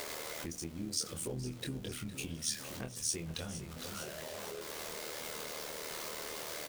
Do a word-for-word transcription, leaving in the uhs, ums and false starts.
is the use of only two different keys at the same time.